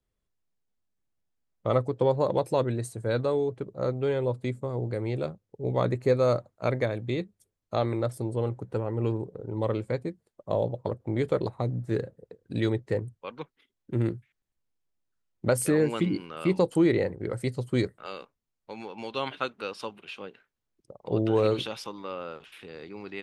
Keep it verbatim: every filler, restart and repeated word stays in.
فأنا كنت بطلع, بطلع بالاستفادة وتبقى الدنيا لطيفة وجميلة، وبعد كده أرجع البيت أعمل نفس النظام اللي كنت بعمله المرة اللي فاتت، أقعد على الكمبيوتر لحد اليوم التاني. برضه. مهم. بس عموما في في آه، تطوير، يعني بيبقى في تطوير. آه، هو الموضوع محتاج صبر شوية. هو التغيير و... مش هيحصل آه، في يوم وليلة.